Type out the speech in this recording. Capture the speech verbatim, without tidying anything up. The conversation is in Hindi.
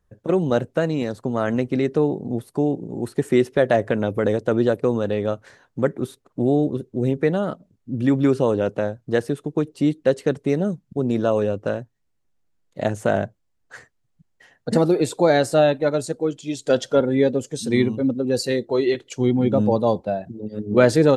पर वो मरता नहीं है, उसको मारने के लिए तो उसको उसके फेस पे अटैक करना पड़ेगा तभी जाके वो मरेगा। बट उस वो उस- वहीं पे ना ब्लू ब्लू सा हो जाता है, जैसे उसको कोई चीज टच करती है ना वो नीला हो जाता है। ऐसा है। अच्छा, मतलब इसको ऐसा है कि अगर से कोई चीज टच कर रही है तो उसके शरीर हम्म पे, मतलब जैसे कोई एक छुई मुई का हम्म पौधा होता है, हम्म, वैसे ही